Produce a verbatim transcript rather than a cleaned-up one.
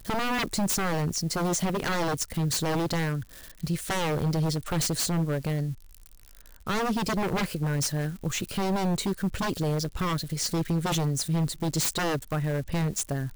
Tommy walked in silence until his heavy eyelids came slowly down, and he fell into his oppressive slumber again. Either he did not recognise her, or she came in too completely as a part of his sleeping visions for him to be disturbed by her appearance there.